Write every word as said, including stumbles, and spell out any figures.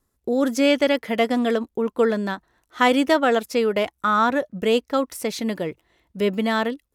ഊർജ്ജേതര ഘടകങ്ങളും ഉൾക്കൊള്ളുന്ന ഹരിതവളർച്ചയുടെ ആറ് ബ്രേക്ക്ഔട്ട് സെഷനുകൾ വെബിനാറിൽ